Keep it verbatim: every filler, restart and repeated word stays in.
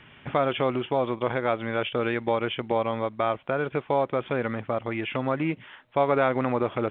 محور چالوس و آزادراه قزوین-رشت دارای بارش باران و برف در ارتفاعات و سایر محورهای شمالی فاقد هر گونه مداخلت